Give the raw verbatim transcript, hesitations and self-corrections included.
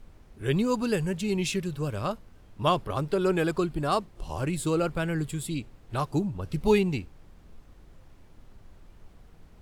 Renewable energy initiative ద్వారా మా ప్రాంతంలో నెలకొల్పిన భారీ సోలార్ ప్యానెళ్లు చూసి నాకు మతిపోయింది.